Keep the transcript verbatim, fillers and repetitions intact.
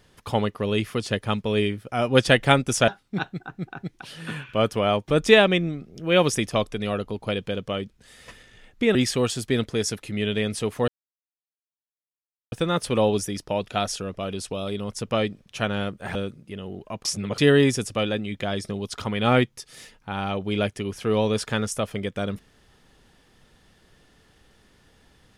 comic relief, which I can't believe, uh, which I can't decide. But well, but yeah, I mean, we obviously talked in the article quite a bit about being resources, being a place of community and so forth. And that's what always these podcasts are about as well. You know, it's about trying to, uh, you know, ups in the series. It's about letting you guys know what's coming out. Uh, we like to go through all this kind of stuff and get that in.